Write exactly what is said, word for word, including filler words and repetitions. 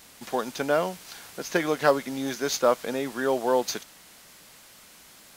important to know. Let's take a look how we can use this stuff in a real world situation.